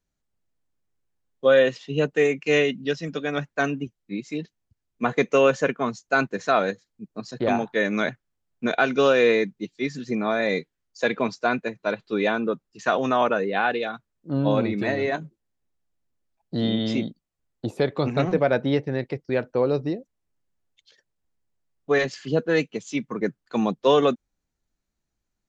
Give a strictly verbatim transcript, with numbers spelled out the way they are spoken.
Pues fíjate que yo siento que no es tan difícil, más que todo es ser constante, ¿sabes? Entonces como Ya. que no es, no es algo de difícil, sino de ser constante, estar estudiando quizá una hora diaria, Mm, hora y entiendo. media, y sí, ¿Y, y ser constante ujú. para ti es tener que estudiar todos los días? Pues fíjate de que sí, porque como todos los